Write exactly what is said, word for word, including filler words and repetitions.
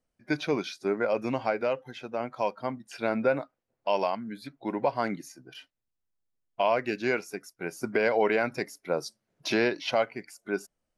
çalıştığı ve adını Haydarpaşa'dan kalkan bir trenden alan müzik grubu hangisidir? A. Gece Yarısı Ekspresi, B. Orient Express, C. Şark Ekspresi,